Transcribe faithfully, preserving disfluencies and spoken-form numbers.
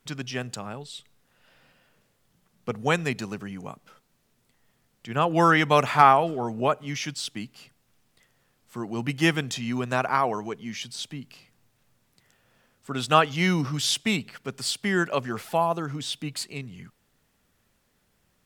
to the Gentiles. But when they deliver you up, do not worry about how or what you should speak, for it will be given to you in that hour what you should speak. For it is not you who speak, but the Spirit of your Father who speaks in you.